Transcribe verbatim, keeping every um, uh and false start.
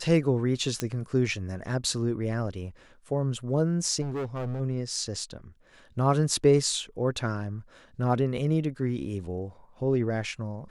Hegel reaches the conclusion that absolute reality forms one single harmonious system, not in space or time, not in any degree evil, wholly rational,